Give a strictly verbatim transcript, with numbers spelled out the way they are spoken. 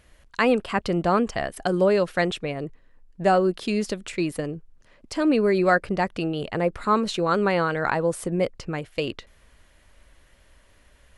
I am Captain Dantes, a loyal Frenchman, though accused of treason. Tell me where you are conducting me, and I promise you on my honor I will submit to my fate.